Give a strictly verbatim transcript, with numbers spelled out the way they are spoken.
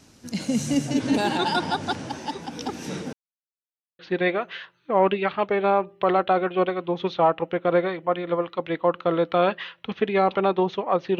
रहेगा। और यहाँ पे ना पहला टारगेट जो रहेगा दो सौ साठ रुपये का रहेगा। एक बार ये लेवल का ब्रेकआउट कर लेता है तो फिर यहाँ पे ना दो सौ अस्सी